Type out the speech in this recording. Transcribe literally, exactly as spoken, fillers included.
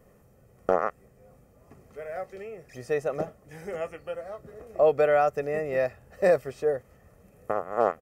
Better out than in. Did you say something? I said better out than in. Oh, better out than in? Yeah, yeah, for sure.